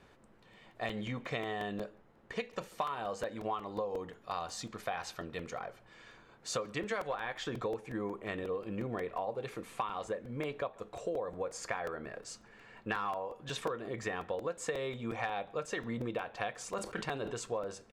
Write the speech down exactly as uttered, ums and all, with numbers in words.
and you can pick the files that you want to load uh, super fast from DimDrive. So DimDrive will actually go through and it'll enumerate all the different files that make up the core of what Skyrim is. Now, just for an example, let's say you had, let's say readme.txt. Let's pretend that this was